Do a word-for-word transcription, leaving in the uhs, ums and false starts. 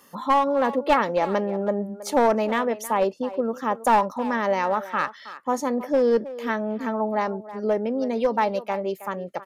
ห้องแล้วทุกอย่างเนี่ยมันมันโชว์ในหน้าเว็บไซต์ที่คุณลูกค้าจองเข้ามาแล้วอะค่ะเพราะฉะนั้นคือทางทางโรงแรมเลยไม่มีนโยบายในการรีฟันกับ